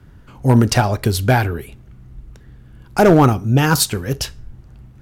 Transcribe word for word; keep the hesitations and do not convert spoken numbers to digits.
or Metallica's Battery. I don't want to master it.